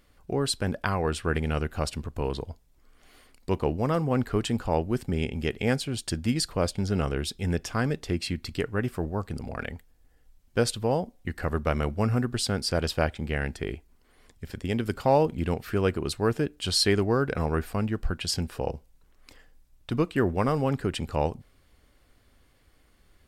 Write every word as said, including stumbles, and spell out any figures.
or spend hours writing another custom proposal. Book a one-on-one coaching call with me and get answers to these questions and others in the time it takes you to get ready for work in the morning. Best of all, you're covered by my one hundred percent satisfaction guarantee. If at the end of the call you don't feel like it was worth it, just say the word and I'll refund your purchase in full. To book your one-on-one coaching call,